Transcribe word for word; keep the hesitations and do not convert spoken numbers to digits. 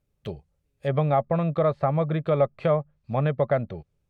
ଏବଂ ଆପଣଙ୍କର ସାମଗ୍ରିକ ଲକ୍ଷ୍ୟ ମନେ ପକାନ୍ତୁ।